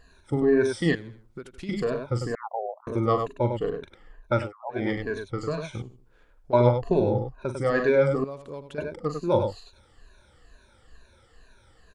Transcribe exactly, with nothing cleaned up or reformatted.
for we assume that Peter has the apple as the loved object, as being in his possession, while Paul has the idea of the loved object as lost.